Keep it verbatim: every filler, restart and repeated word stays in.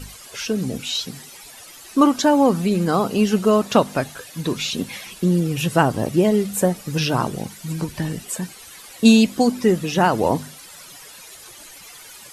przymusi. Mruczało wino, iż go czopek dusi i żwawe wielce wrzało w butelce i puty wrzało